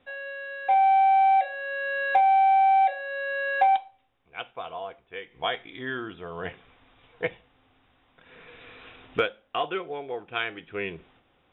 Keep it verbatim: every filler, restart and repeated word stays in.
That's about all I can take. My ears are ringing. But I'll do it one more time between